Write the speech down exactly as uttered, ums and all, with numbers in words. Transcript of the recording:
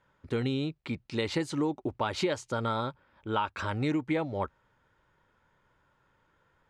कोंकणी कितलेशेच लोक उपाशी आसतना लाखांनी रुपया मोड